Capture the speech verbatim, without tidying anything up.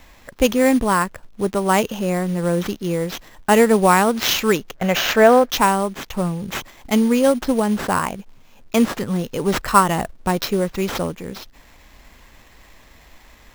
The figure in black, with the light hair and the rosy ears, uttered a wild shriek in a shrill child's tones, and reeled to one side. Instantly it was caught up by two or three soldiers.